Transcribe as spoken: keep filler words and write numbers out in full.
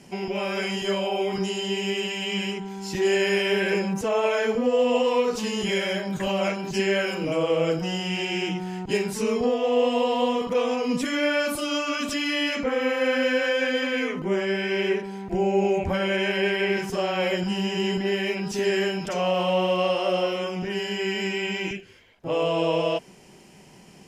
唯有你，现在我亲眼看见了你，因此我更觉自己卑微，不配在你面前站立。啊